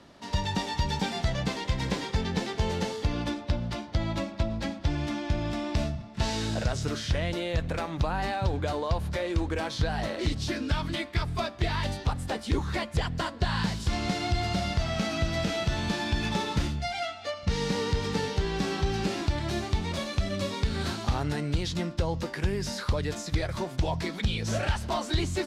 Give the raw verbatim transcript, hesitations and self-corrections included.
Разрушение трамвая уголовкой угрожая, и чиновников опять под статью хотят отдать. А на нижнем толпы крыс ходят сверху в бок и вниз. Расползлись и